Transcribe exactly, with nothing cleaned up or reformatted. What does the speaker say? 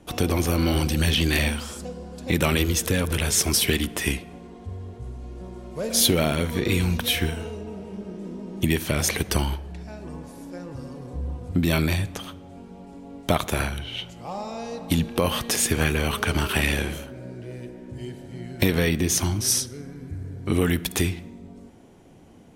dans un monde imaginaire et dans les mystères de la sensualité. Suave et onctueux, il efface le temps. Bien-être, partage, il porte ses valeurs comme un rêve. Éveil des sens, volupté,